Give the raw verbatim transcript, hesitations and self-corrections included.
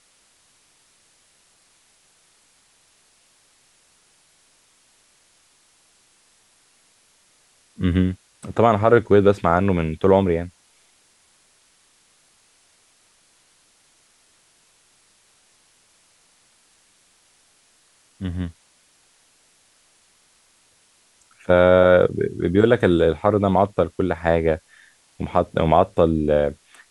مهم. طبعا حر الكويت بسمع عنه من طول عمري يعني. مهم. فبيقول لك ال- الحر ده معطل كل حاجة، ومحط- ومعطل